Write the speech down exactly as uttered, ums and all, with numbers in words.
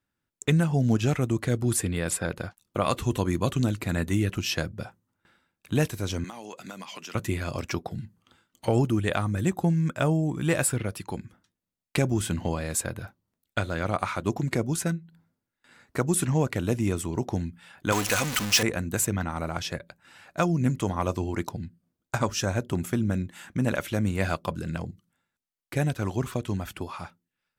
إنه مجرد كابوس يا سادة، رأته طبيبتنا الكندية الشابة. لا تتجمعوا أمام حجرتها أرجوكم، عودوا لأعمالكم أو لأسرتكم. كابوس هو يا سادة، ألا يرى أحدكم كابوسا؟ كابوس هو كالذي يزوركم لو التهمتم شيئا دسما على العشاء، أو نمتم على ظهوركم، أو شاهدتم فيلما من الأفلام إياها قبل النوم. كانت الغرفة مفتوحة،